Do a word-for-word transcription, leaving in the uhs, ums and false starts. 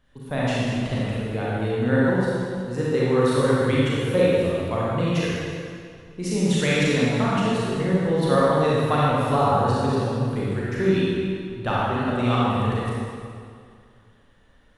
Old-fashioned contempt for the idea of miracles, as if they were a sort of breach of faith on the part of nature. They seem strangely unconscious that miracles are only the final flowers of his own favorite tree, the doctrine of the omnipotent.